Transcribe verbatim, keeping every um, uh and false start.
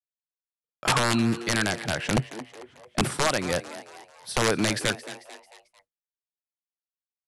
home internet connection and flooding it so it makes their